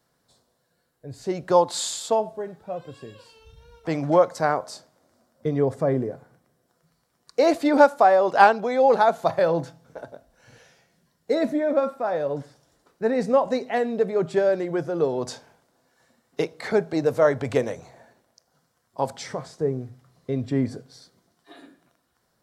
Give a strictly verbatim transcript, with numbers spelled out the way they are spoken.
and see God's sovereign purposes being worked out in your failure. If you have failed, and we all have failed, if you have failed, then it's not the end of your journey with the Lord. It could be the very beginning of trusting in Jesus.